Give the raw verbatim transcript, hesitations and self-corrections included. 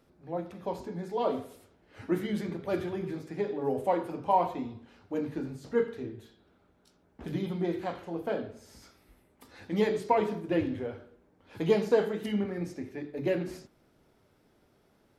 likely cost him his life. Refusing to pledge allegiance to Hitler or fight for the party when conscripted could even be a capital offence. And yet, in spite of the danger, against every human instinct, against